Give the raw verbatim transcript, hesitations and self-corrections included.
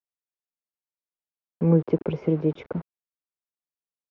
мультик про сердечко